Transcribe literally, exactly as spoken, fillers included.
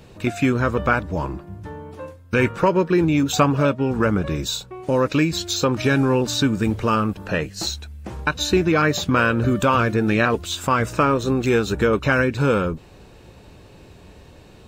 if you have a bad one. They probably knew some herbal remedies, or at least some general soothing plant paste. At sea, the Iceman who died in the Alps five thousand years ago carried herb